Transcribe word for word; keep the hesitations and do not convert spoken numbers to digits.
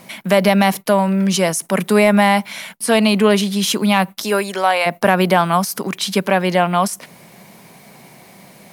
vedeme v tom, že sportujeme. Co je nejdůležitější u nějakého jídla je pravidelnost, určitě pravidelnost.